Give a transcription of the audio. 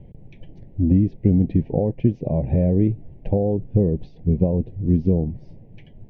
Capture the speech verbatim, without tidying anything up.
These primitive orchids are hairy, tall herbs without rhizomes.